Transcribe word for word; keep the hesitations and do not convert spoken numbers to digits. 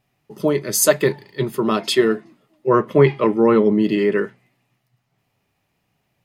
Appoint a second informateur, or appoint a royal mediator.